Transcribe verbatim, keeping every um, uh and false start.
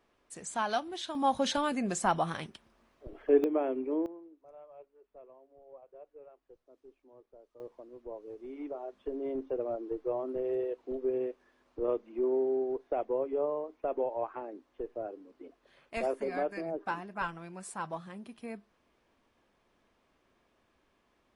سلام به شما، خوش آمدین به صباهنگ. خیلی ممنون. منم عرض سلام و ادب دارم خدمت شما سرکار خانم باقری و همچنین شنوندگان خوب رادیو صبا یا صباهنگ که فرمودین. اختیار دارید. بله، برنامه ما صباهنگه که